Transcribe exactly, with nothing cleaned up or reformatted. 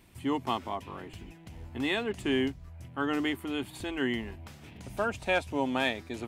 fuel pump operation. And the other two are going to be for the sender unit. The first test we'll make is